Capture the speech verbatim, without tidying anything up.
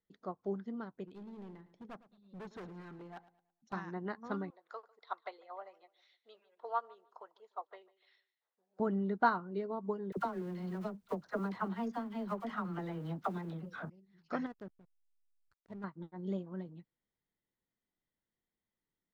อิฐก่อปูนขึ้นมาเป็นไอ้นี่เลยนะที่แบบอืมดูสวยงามเลยอะฝั่งค่ะนั้นน่ะอ๋อสมัยนั้นก็คือทำไปแล้วอะไรเงี้ยมีเพราะว่ามีคนที่เขาไปบนหรือเปล่าเรียกว่าบนหรือเปล่าหรืออะไรแล้วแบบบอกจะมาทำให้สร้างให้เขาก็ทำอะไรอย่างเงี้ยประมาณนี้ค่ะก็ค่ะน่าจะขนาดนั้นแล้วอะไรเงี้ย